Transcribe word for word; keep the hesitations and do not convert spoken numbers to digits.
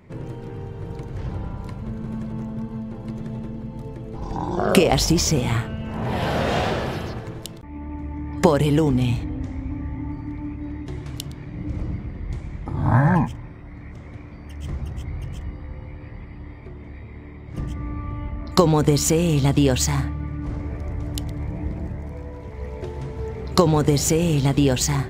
Que así sea. Por el Une. Como desee la diosa. Como desee la diosa.